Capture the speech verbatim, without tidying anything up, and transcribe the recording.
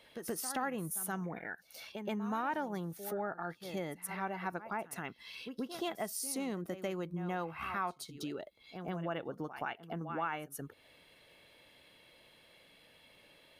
but, but starting somewhere and modeling for our kids how to have a quiet time. We can't assume that they would know how to do it and what it would look like and why it's important.